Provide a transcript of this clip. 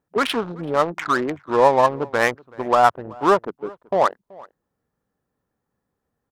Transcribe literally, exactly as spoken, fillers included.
Bushes and young trees grow along the banks of the lapping brook at this point.